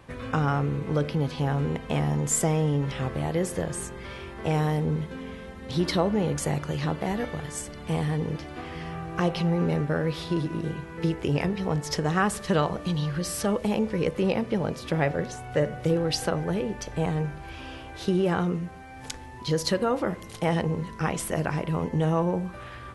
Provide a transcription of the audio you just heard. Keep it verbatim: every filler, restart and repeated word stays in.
um, looking at him and saying, how bad is this? And he told me exactly how bad it was. And I can remember he beat the ambulance to the hospital, and he was so angry at the ambulance drivers that they were so late. And he um, just took over. And I said, I don't know